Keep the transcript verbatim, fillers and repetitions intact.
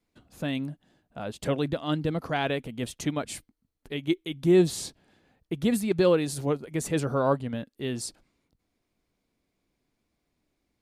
thing. Uh, it's totally undemocratic. It gives too much. It, it gives it gives the ability. This is what I guess his or her argument is.